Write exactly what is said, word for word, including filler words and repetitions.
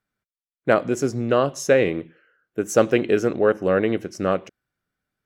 Now, this is not saying that something isn't worth learning if it's not